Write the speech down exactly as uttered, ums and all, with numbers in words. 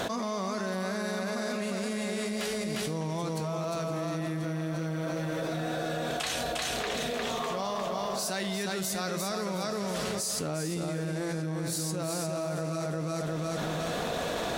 سید سرور سید سرور